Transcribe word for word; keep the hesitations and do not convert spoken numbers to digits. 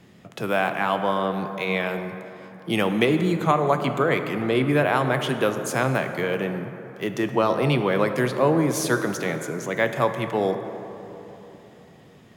to that album, and you know, maybe you caught a lucky break, and maybe that album actually doesn't sound that good, and it did well anyway. Like, there's always circumstances. Like, I tell people,